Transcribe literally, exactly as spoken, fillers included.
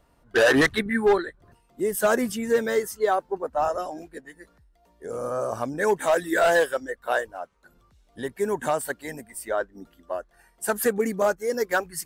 बैरिया की भी वॉल है। ये सारी चीजें मैं इसलिए आपको बता रहा हूँ कि देखिए हमने उठा लिया है गमे कायनात का, लेकिन उठा सके न किसी आदमी की बात। सबसे बड़ी बात यह ना कि हम किसी